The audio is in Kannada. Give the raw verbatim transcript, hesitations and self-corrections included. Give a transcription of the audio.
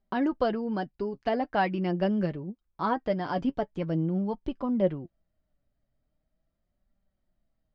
ಅಳುಪರು ಮತ್ತು ತಲಕಾಡಿನ ಗಂಗರು ಆತನ ಅಧಿಪತ್ಯವನ್ನು ಒಪ್ಪಿಕೊಂಡರು.